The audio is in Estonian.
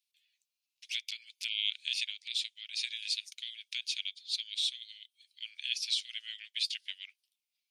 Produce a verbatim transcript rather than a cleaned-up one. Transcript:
Briti andmetel esinevad Lasso baaris eriliselt kaunid tantsijad, samas Soho on Eestis suurim ööklubi stripibar.